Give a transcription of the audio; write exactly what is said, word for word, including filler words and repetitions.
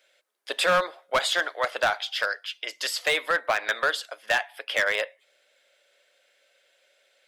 The term Western Orthodox Church is disfavored by members of that vicariate.